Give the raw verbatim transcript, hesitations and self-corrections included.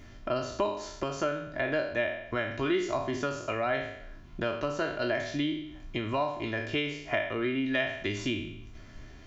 A spokesperson added that when police officers arrived, the person allegedly involved in the case had already left the scene.